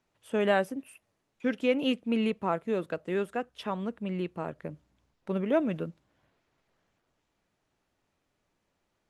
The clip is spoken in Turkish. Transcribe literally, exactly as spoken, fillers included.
Söylersin. Türkiye'nin ilk milli parkı Yozgat'ta. Yozgat Çamlık Milli Parkı. Bunu biliyor muydun?